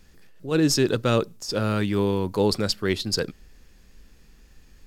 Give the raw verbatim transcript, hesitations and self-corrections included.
What is it about uh, your goals and aspirations that